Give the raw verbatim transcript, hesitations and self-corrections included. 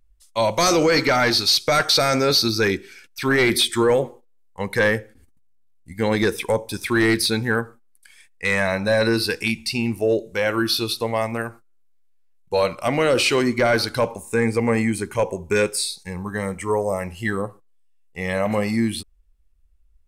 Uh, by the way, guys, the specs on this is a three eighths drill. Okay, you can only get up to three eighths in here, and that is an eighteen volt battery system on there. But I'm going to show you guys a couple things. I'm going to use a couple bits, and we're going to drill on here, and I'm going to use